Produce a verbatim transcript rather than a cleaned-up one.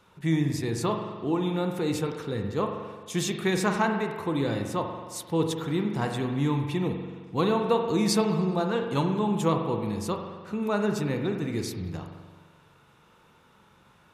뷰인스에서 올인원 페이셜 클렌저, 주식회사 한빛코리아에서 스포츠크림 다지오 미용 비누, 원영덕 의성 흑마늘 영농조합법인에서 흑마늘 진행을 드리겠습니다.